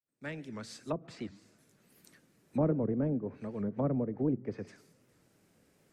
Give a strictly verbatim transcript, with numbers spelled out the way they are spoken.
mängimas lapsi marmorimängu, nagu need marmorikuulikesed.